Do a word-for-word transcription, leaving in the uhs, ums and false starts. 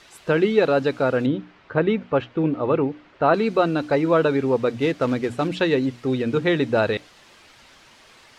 ಸ್ಥಳೀಯ ರಾಜಕಾರಣಿ ಖಲೀದ್ ಪಶ್ತೂನ್ ಅವರು ತಾಲಿಬಾನ್ನ ಕೈವಾಡವಿರುವ ಬಗ್ಗೆ ತಮಗೆ ಸಂಶಯ ಇತ್ತು ಎಂದು ಹೇಳಿದ್ದಾರೆ.